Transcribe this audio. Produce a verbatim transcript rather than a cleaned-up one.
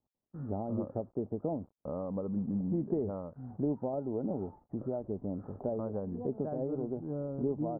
जहाँ ये छपते थे कौन मतलब चीते ल्यूपार्ड हुआ ना वो क्या कहते हैं उनको टाइगर एक तो टाइगर हो गया ल्यूपार्ड